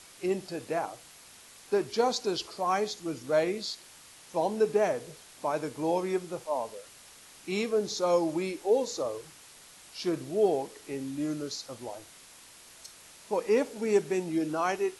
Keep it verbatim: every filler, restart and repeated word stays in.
into death, that just as Christ was raised from the dead by the glory of the Father, even so we also should walk in newness of life. For if we have been united